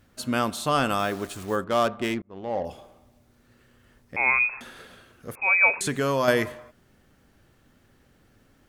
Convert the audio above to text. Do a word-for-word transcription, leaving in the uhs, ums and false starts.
It's Mount Sinai, which is where God gave the law. And a few weeks ago, I